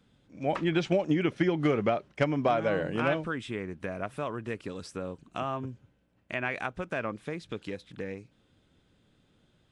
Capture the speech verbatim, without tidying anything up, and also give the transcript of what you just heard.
want you just wanting you to feel good about coming by um, there. You know? I appreciated that. I felt ridiculous though, um, and I, I put that on Facebook yesterday.